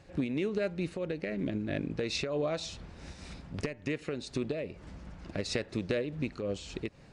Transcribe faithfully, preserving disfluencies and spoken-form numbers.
We knew that before the game, and, and they show us that difference today. I said today because it